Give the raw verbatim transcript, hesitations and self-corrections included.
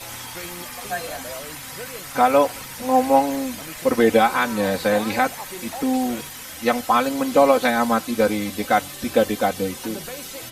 Kalau ngomong perbedaannya, saya lihat itu yang paling mencolok saya amati dari dekade, tiga dekade itu